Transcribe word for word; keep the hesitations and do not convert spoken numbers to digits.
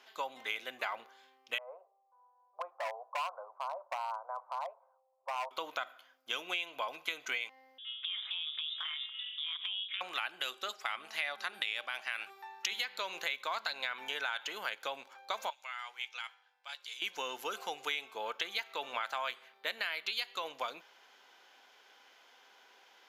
cung điện linh động để quy tụ có nữ phái và nam phái vào tu tập giữ nguyên bổn chân truyền. Không lãnh được tước phẩm theo thánh địa ban hành. Trí giác cung thì có tầng ngầm như là trí huệ cung, có phòng vào biệt lập và chỉ vừa với khuôn viên của trí giác cung mà thôi. Đến nay trí giác cung vẫn